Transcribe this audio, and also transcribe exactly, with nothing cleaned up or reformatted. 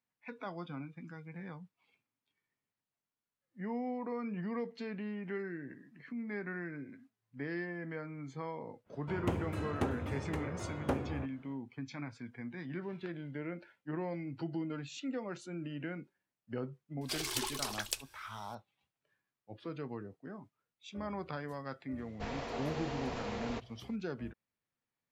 했다고 저는 생각을 해요. 요런 유럽 제리를 흉내를 내면서 그대로 이런 걸 계승을 했으면 이 제리도 괜찮았을 텐데, 일본 제리들은 이런 부분을 신경을 쓴 일은 몇 모델 되질 않았고 다 없어져 버렸고요. 시마노 다이와 같은 경우는 고급으로 가면 무슨 손잡이를